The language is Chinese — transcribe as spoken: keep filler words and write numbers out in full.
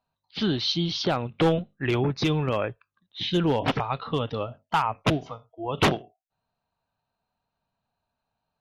自西向东流经了斯洛伐克的大部分国土。